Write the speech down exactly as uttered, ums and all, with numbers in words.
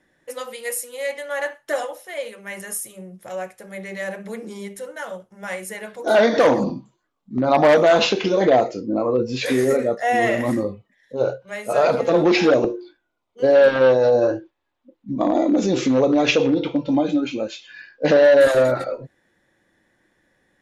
novinho assim, ele não era tão feio, mas assim, falar que também ele era bonito, não. Mas era um Ah, pouquinho mais. então, minha namorada acha que ele era gato. Minha namorada diz que ele era gato quando ele era mais É, novo. É, mas ela tá no aí. gosto dela. Uhum. É, mas, mas, enfim, ela me acha bonito quanto mais no Slash. É,